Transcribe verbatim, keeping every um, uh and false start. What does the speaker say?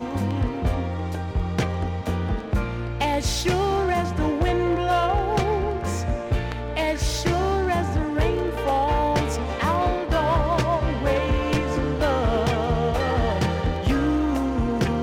As sure as the wind blows, as sure as the rain falls, I'll always love you.